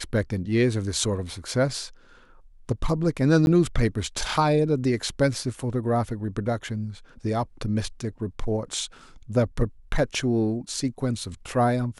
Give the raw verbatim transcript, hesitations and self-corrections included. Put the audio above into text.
expectant years of this sort of success. The public and then the newspapers, tired of the expensive photographic reproductions, the optimistic reports, the perpetual sequence of triumph,